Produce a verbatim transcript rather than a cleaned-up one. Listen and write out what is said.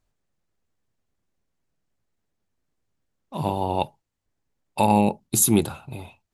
어, 어, 있습니다. 예.